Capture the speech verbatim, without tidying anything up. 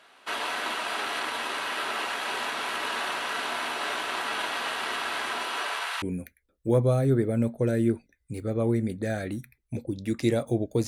luno wabaayo be banokolayo ne babawa emidaali mu kujjukira obukozi